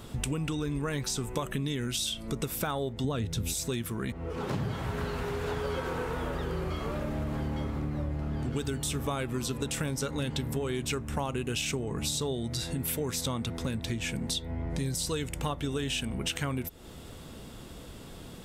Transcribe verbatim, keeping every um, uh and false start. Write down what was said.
dwindling ranks of buccaneers, but the foul blight of slavery. The withered survivors of the transatlantic voyage are prodded ashore, sold, and forced onto plantations. The enslaved population, which counted